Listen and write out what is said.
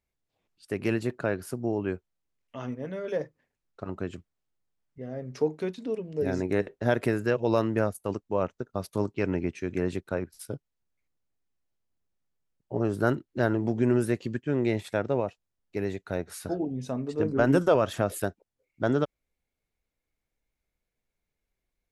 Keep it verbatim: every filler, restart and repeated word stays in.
İşte gelecek kaygısı bu oluyor Aynen öyle. kankacığım. Yani çok kötü durumdayız. Yani ge- herkeste olan bir hastalık bu artık. Hastalık yerine geçiyor gelecek kaygısı. O yüzden yani bugünümüzdeki bütün gençlerde var gelecek kaygısı. Çoğu insanda da İşte bende de görüyorum. var şahsen. Bende de